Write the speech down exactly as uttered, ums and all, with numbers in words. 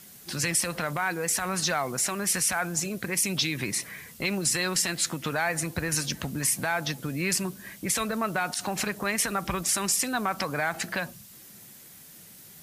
em seu trabalho, as salas de aula são necessárias e imprescindíveis em museus, centros culturais, empresas de publicidade e turismo e são demandados com frequência na produção cinematográfica